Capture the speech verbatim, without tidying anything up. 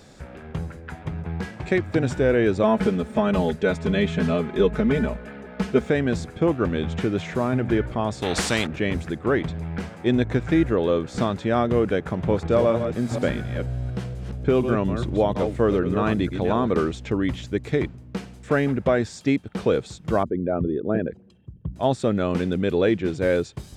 Cape Finisterre is often the final destination of Il Camino, the famous pilgrimage to the shrine of the Apostle Saint James the Great, in the Cathedral of Santiago de Compostela in Spain. Pilgrims walk a further ninety kilometers to reach the Cape, framed by steep cliffs dropping down to the Atlantic, also known in the Middle Ages as